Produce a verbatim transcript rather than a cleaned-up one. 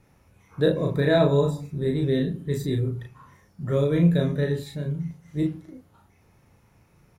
The opera was very well received, drawing comparisons with